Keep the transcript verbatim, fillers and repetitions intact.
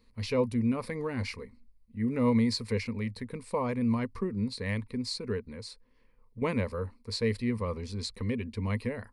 I shall do nothing rashly. You know me sufficiently to confide in my prudence and considerateness whenever the safety of others is committed to my care.